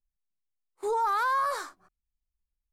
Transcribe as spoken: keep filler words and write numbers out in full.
哇！